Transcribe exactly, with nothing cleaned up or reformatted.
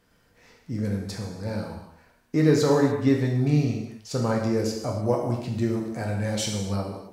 even until now. It has already given me some ideas of what we can do at a national level.